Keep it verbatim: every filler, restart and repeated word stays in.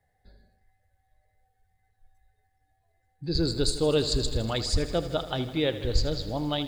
This is the storage system. I set up the I P address as one ninety-eight